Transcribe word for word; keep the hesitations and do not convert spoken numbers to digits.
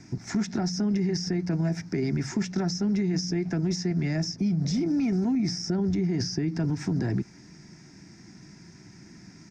frustração de receita no F P M, frustração de receita no I C M S e diminuição de receita no Fundeb.